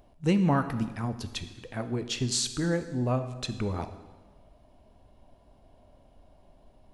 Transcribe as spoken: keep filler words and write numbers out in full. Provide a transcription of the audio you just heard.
They mark the altitude at which his spirit loved to dwell.